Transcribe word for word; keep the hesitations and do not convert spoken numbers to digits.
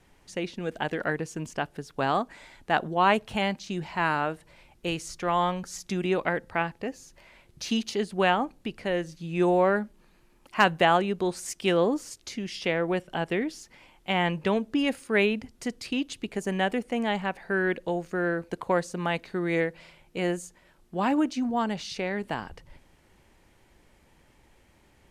with other artists and stuff as well, that why can't you have a strong studio art practice, teach as well, because you're have valuable skills to share with others, and don't be afraid to teach, because another thing I have heard over the course of my career is, why would you want to share that?